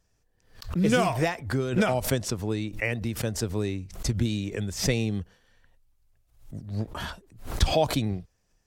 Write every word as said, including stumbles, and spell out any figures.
Is no. he that good no. offensively and defensively to be in the same talking